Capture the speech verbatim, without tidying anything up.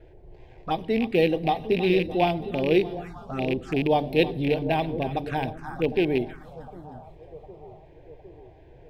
Bản tin kể là bản tin liên quan tới uh, sự đoàn kết giữa Nam và Bắc Hàn. Thưa quý vị,